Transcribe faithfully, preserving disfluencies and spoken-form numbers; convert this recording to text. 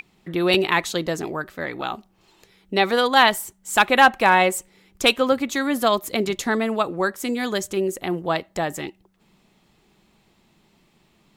doing actually doesn't work very well. Nevertheless, suck it up, guys. Take a look at your results and determine what works in your listings and what doesn't.